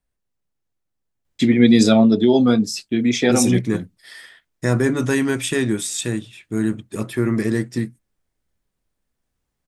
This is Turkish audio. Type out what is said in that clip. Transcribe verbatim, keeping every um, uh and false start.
Ki bilmediğin zaman da diyor o mühendislik diyor bir işe yaramayacak diyor. Kesinlikle. Ya benim de dayım hep şey diyor, şey böyle bir- atıyorum bir elektrik